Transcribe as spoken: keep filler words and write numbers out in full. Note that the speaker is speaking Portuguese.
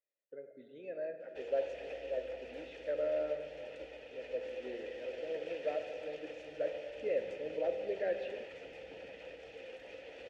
tranquilinha, né? Apesar de ser cidade turística, ela, como eu posso dizer, ela tem alguns atos ainda de cidade pequena. Então, do lado negativo,